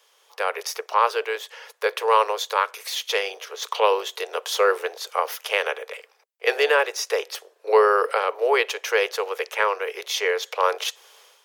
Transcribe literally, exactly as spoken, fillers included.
without its depositors, the Toronto Stock Exchange was closed in observance of Canada Day. In the United States, where uh, Voyager trades over the counter, its shares plunged